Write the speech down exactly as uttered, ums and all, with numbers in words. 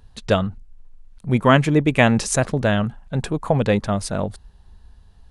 done. We gradually began to settle down and to accommodate ourselves.